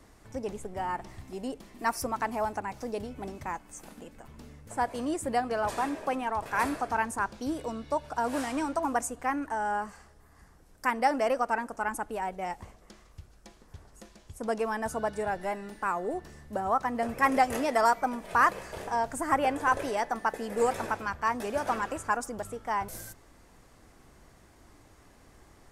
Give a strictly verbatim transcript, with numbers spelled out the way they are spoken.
itu jadi segar. Jadi nafsu makan hewan ternak itu jadi meningkat seperti itu. Saat ini sedang dilakukan penyerokan kotoran sapi untuk uh, gunanya untuk membersihkan uh, kandang dari kotoran-kotoran sapi yang ada. Sebagaimana Sobat Juragan tahu bahwa kandang-kandang ini adalah tempat uh, keseharian sapi ya, tempat tidur, tempat makan, jadi otomatis harus dibersihkan.